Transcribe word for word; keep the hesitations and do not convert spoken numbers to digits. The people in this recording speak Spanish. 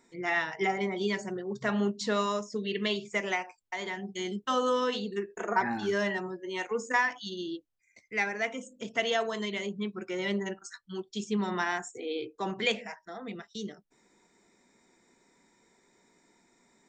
la, la adrenalina, o sea, me gusta mucho subirme y ser la que está delante del todo, ir rápido ah. en la montaña rusa, y la verdad que estaría bueno ir a Disney porque deben tener cosas muchísimo más eh, complejas, ¿no? Me imagino.